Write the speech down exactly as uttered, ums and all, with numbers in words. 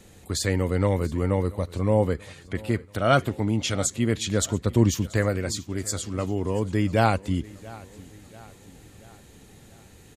sei nove nove due nove quattro nove, perché tra l'altro cominciano a scriverci gli ascoltatori sul tema della sicurezza sul lavoro. Ho dei dati